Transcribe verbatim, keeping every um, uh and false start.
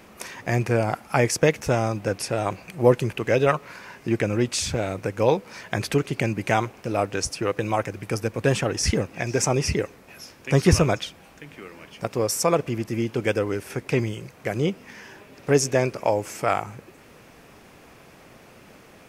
And uh, I expect uh, that uh, working together, you can reach uh, the goal, and Turkey can become the largest European market, because the potential is here and the sun is here. Yes. Thank you so much. Thank you very much. That was Solar P V T V together with Kemi Gani, president of uh,